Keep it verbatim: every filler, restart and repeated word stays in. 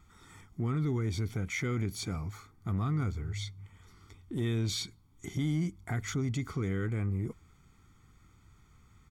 One of the ways that that showed itself, among others, is he actually declared, and he